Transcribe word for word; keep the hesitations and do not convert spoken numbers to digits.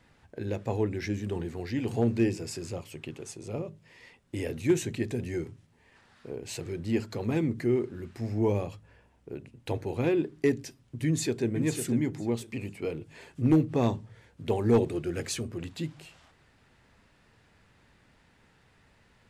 La parole de Jésus dans l'Évangile, rendez à César ce qui est à César et à Dieu ce qui est à Dieu. Euh, ça veut dire quand même que le pouvoir euh, temporel est d'une certaine manière certaine soumis au pouvoir spirituel. Non pas dans l'ordre de l'action politique,